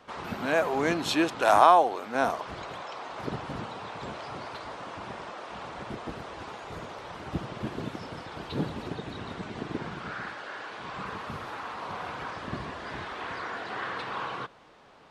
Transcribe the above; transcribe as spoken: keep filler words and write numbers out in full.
That wind's just a howling now.